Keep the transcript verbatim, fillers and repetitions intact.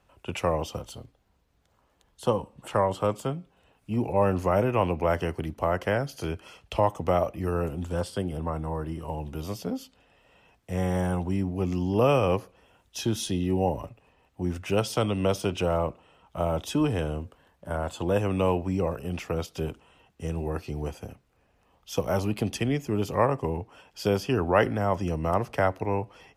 to Charles Hudson. So, Charles Hudson, you are invited on the Black Equity Podcast to talk about your investing in minority-owned businesses, and we would love to see you on. We've just sent a message out uh, to him uh, to let him know we are interested in working with him. So as we continue through this article, it says here, right now, the amount of capital